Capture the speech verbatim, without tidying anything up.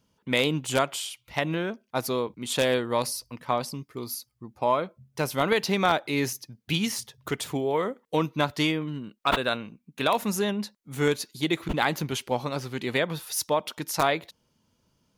Main Judge Panel, also Michelle, Ross und Carson plus RuPaul. Das Runway-Thema ist Beast Couture und nachdem alle dann gelaufen sind, wird jede Queen einzeln besprochen, also wird ihr Werbespot gezeigt.